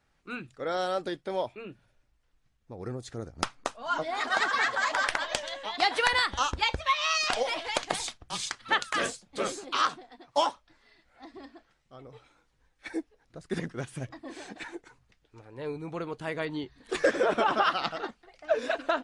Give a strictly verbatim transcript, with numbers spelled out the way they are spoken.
うん、これは何と言っても、うん、まあ俺の力だよね。やっちまいな、やっちまえ。ああの助けてください。まあね、うぬぼれも大概に